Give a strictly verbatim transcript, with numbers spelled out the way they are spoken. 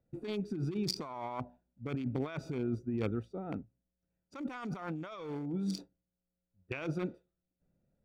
thinks is Esau, but he blesses the other son. Sometimes our nose doesn't